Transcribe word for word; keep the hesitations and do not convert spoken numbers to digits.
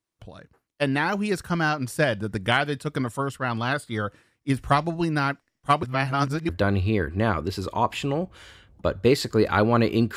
play. And now he has come out and said that the guy they took in the first round last year is probably not probably done here. Now, this is optional, but basically I want to increase